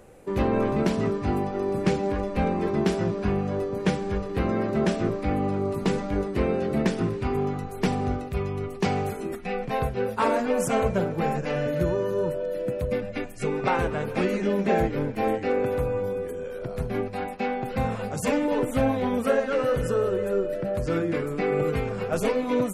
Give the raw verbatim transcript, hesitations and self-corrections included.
Ai usando guerayo, zumbada guirum guirum guirum, zum zum zayo zayo zayo, zum